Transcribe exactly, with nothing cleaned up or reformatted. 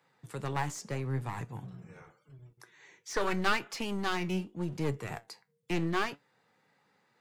for the Last Day Revival. Yeah. So in nineteen ninety, we did that. In nineteen